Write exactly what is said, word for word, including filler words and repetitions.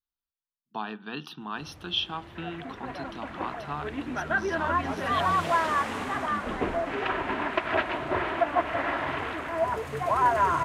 Bei Weltmeisterschaften konnte Tabata insgesamt